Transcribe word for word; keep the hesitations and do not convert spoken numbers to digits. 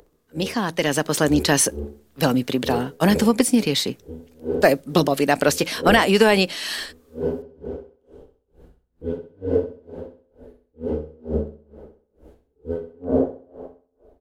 Michal teraz za posledný čas veľmi pribrala. Ona to vôbec nerieši. To je blbovina proste. Ona ju to ani...